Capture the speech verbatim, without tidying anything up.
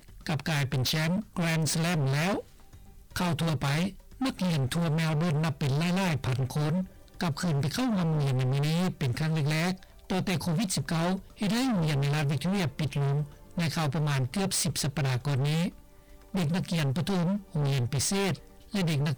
กับกลายเป็นแชมป์ Grand Slam แล้วเข้าทั่วไปนักเรียนทั่วเมลเบิร์นนับเป็นหลายๆพันคนกลับคืนไปเข้าโรงเรียนในมื้อนี้เป็นครั้งแรกๆต่อแต่โควิด สิบเก้า เฮ็ดให้โรงเรียนในรัฐวิกตอเรียปิดลงในข่าวประมาณเกือบสิบสัปดาห์ก่อนนี้เด็กนักเรียนประถมโรงเรียนพิเศษและเด็กนัก